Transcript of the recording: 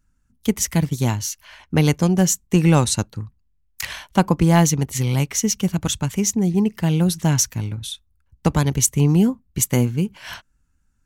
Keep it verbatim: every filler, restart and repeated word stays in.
και της καρδιάς, μελετώντας τη γλώσσα του. Θα κοπιάζει με τις λέξεις και θα προσπαθήσει να γίνει καλός δάσκαλος. Το πανεπιστήμιο, πιστεύει,